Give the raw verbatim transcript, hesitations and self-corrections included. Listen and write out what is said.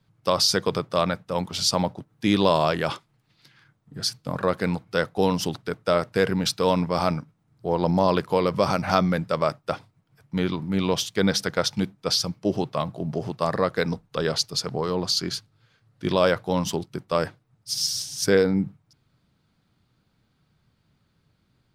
taas sekoitetaan, että onko se sama kuin tilaaja ja sitten on rakennuttajakonsultti. Tämä termistö on vähän, voi olla maallikoille vähän hämmentävä, että milloin kenestäkäs nyt tässä puhutaan, kun puhutaan rakennuttajasta. Se voi olla siis tilaajakonsultti tai sen